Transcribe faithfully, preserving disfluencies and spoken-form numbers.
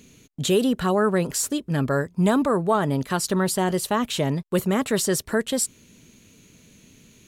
J D Power ranks Sleep Number number one in customer satisfaction with mattresses purchased.